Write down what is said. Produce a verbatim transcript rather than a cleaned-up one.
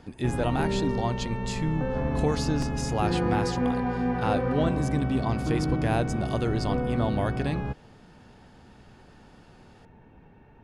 is that I'm actually launching two courses slash mastermind. Uh, one is going to be on Facebook ads and the other is on email marketing.